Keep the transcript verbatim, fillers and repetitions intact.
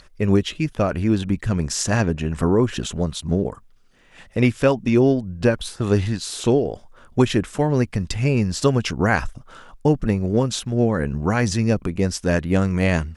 in which he thought he was becoming savage and ferocious once more, and he felt the old depths of his soul, which had formerly contained so much wrath, opening once more and rising up against that young man.